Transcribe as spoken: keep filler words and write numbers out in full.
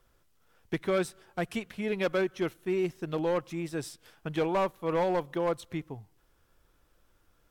Because I keep hearing about your faith in the Lord Jesus and your love for all of God's people.